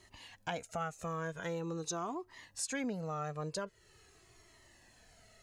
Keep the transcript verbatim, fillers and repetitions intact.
eight five five A M on the dial, streaming live on W.